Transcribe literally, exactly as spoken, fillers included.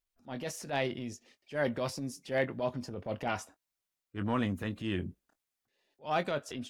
My guest today is Jared Gossens. Jared, welcome to the podcast. Good morning. Thank you. Well, I got introduced